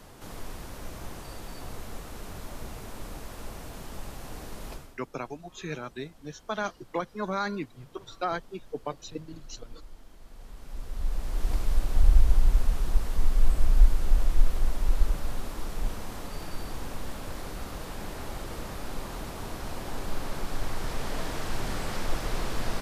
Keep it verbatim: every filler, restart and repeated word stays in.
Do pravomoci Rady nespadá uplatňování vnitrostátních opatření členů.